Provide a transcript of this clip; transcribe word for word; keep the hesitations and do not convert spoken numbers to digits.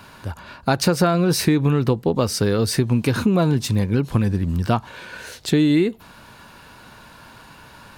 아차상을 세 분을 더 뽑았어요. 세 분께 흑마늘 진액을 보내드립니다. 저희